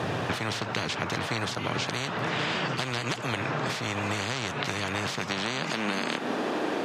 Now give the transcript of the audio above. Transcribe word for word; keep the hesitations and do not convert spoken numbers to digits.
ألفين وستة عشر حتى ألفين وسبعة وعشرين أن نأمل في نهاية يعني الاستراتيجية أن